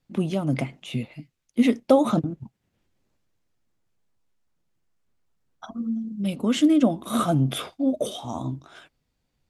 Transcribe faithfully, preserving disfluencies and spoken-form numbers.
不一样的感觉，就是都很，嗯美国是那种很粗犷，